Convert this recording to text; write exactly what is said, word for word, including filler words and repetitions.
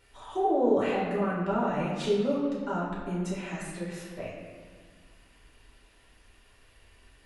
whole had gone by, and she looked up into Hester's face.